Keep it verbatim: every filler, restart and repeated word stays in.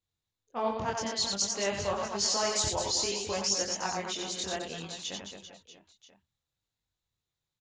All patterns must therefore have a site swap sequence that averages to an integer.